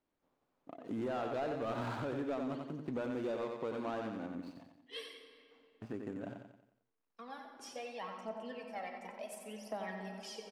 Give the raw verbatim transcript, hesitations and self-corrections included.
Ya galiba öyle bir anlattım ki ben de galiba param aydınlanmış yani. Bu şekilde. Ama şey ya tatlı bir karakter, esprisi var, yakışıklı